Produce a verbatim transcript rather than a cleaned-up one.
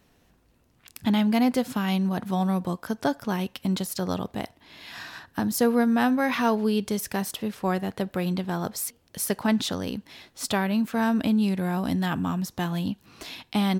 And I'm going to define what vulnerable could look like in just a little bit. Um, so remember how we discussed before that the brain develops sequentially, starting from in utero in that mom's belly and